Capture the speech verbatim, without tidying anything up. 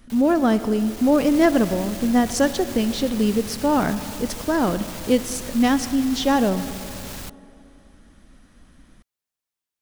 More likely, more inevitable than that such a thing should leave its scar, its cloud, its masking shadow.